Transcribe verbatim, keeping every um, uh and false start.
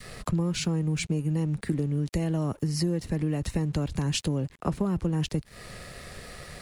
Ma sajnos még nem különült el a zöld felület fenntartástól. A faápolást egy